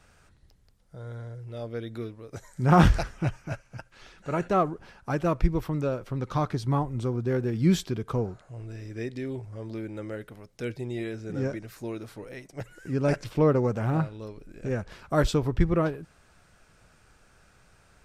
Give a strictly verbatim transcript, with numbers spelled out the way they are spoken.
Uh, not very good, brother. No, but I thought I thought people from the from the Caucasus Mountains over there, they're used to the cold. Well, they they do. I'm living in America for thirteen years, and yeah. I've been in Florida for eight. You like the Florida weather, huh? I love it. Yeah. yeah. All right. So for people to